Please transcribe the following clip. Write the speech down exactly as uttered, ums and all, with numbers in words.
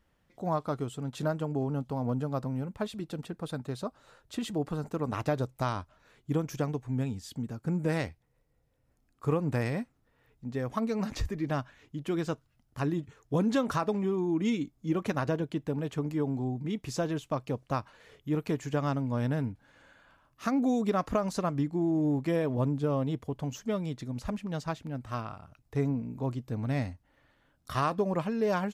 공학과 교수는 지난 정부 오 년 동안 원전 가동률은 팔십이 점 칠 퍼센트에서 칠십오 퍼센트로 낮아졌다. 이런 주장도 분명히 있습니다. 근데 그런데 이제 환경단체들이나 이쪽에서 달리 원전 가동률이 이렇게 낮아졌기 때문에 전기요금이 비싸질 수밖에 없다. 이렇게 주장하는 거에는 한국이나 프랑스나 미국의 원전이 보통 수명이 지금 삼십 년, 사십 년 다 된 거기 때문에 가동을 할래야 할